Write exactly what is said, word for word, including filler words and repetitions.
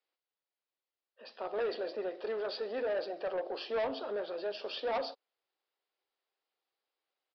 Estableix les directrius a seguir en les interlocucions amb els agents socials